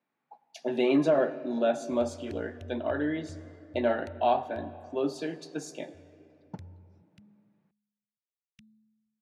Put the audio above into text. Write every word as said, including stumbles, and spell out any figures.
Veins are less muscular than arteries and are often closer to the skin.